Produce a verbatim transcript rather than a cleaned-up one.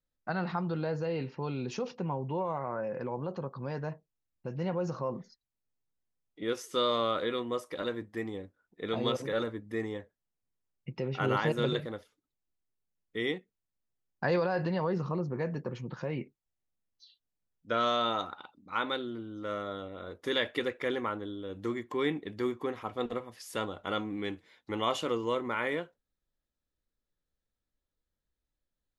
انا الحمد لله زي الفل. شفت موضوع العملات الرقميه ده؟ ده الدنيا بايظه خالص. يا اسطى، ايلون ماسك قلب الدنيا. ايلون ايوه، ماسك قلب الدنيا. انت مش انا متخيل عايز اقول لك بجد. انا في ايه ايوه، لا الدنيا بايظه خالص بجد، انت مش متخيل. ده. عمل آه، طلع كده اتكلم عن الدوجي كوين. الدوجي كوين حرفيا رفع في السماء. انا من من عشرة دولار معايا.